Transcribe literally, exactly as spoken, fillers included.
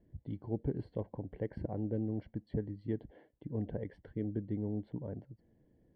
Die Gruppe ist auf komplexe Anwendungen spezialisiert, die unter Extrembedingungen zum Einsatz kommen.